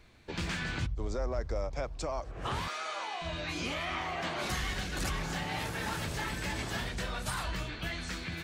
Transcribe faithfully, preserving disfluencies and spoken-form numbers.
Was that like a pep talk? Oh, yeah!